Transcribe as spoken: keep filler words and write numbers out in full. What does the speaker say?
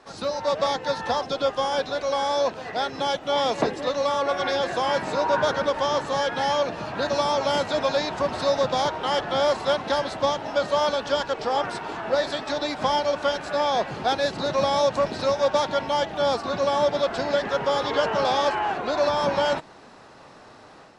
Silverbuck has come to divide Little Owl and Night Nurse. It's Little Owl on the near side, Silverbuck on the far side now. Little Owl lands in the lead from Silverbuck. Night Nurse, then comes Spartan Missile and Jack of Trumps, racing to the final fence now. And it's Little Owl from Silverbuck and Night Nurse. Little Owl with a two-length advantage at the last. Little Owl lands.